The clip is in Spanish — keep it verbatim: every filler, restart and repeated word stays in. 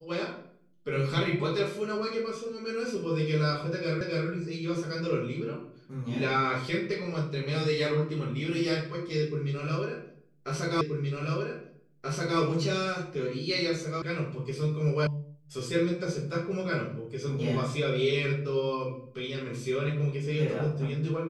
wea. Pero en Harry Potter fue una wea que pasó más o menos eso, pues de que la J K Rowling iba sacando los libros y ¿Ya? la gente como entre medio de ya los últimos libros y ya después que culminó la obra, ha sacado, culminó la obra, ha sacado muchas teorías y ha sacado canos, porque son como weas socialmente aceptadas como canon, porque son como Ya. vacío abierto, pequeñas menciones, como que se ha ido Te- construyendo igual